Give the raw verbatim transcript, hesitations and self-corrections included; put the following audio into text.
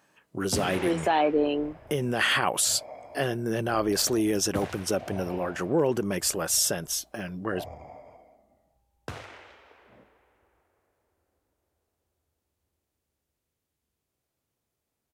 residing, residing in the house. And then obviously as it opens up into the larger world, it makes less sense. And whereas